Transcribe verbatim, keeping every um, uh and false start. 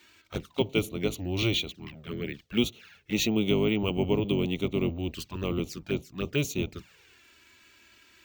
О каком тест на газ мы уже сейчас можем говорить. Плюс, если мы говорим об оборудовании, которое будет устанавливаться на тесте, это